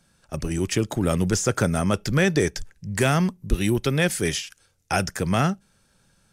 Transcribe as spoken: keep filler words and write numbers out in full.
הבריאות של כולנו בסכנה מתמדת, גם בריאות הנפש. עד כמה?